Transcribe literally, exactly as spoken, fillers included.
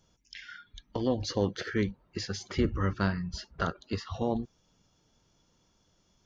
Along Salt Creek is a steep ravine that is home